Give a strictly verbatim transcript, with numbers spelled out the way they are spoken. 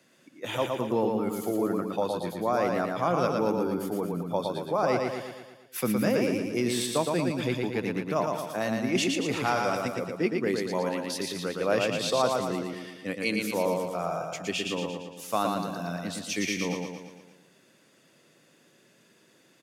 help the world move forward in a positive way. Now, part of that world moving forward in a positive way, for me, is stopping people getting into golf. And the issues that we have, I think a big reason why we need to see some regulation, aside from the you know, inflow of uh, traditional fund, uh, institutional